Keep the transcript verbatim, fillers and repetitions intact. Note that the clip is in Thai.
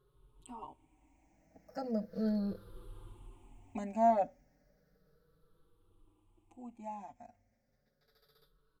ก็ก็เหมือนอืมมันก็พูดยากอะ